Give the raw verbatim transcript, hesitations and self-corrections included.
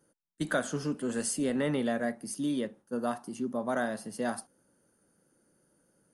Pikas usutluses C N N ile rääkis Lee, et ta tahtis juba varajases eas